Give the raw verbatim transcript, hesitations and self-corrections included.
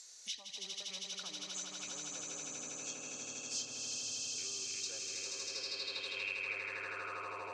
Myśląc, że to będzie koniec.